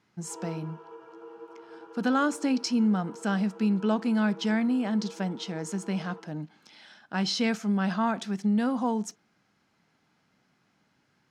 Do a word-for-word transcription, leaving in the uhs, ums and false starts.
Spain. For the last eighteen months, I have been blogging our journey and adventures as they happen. I share from my heart with no holds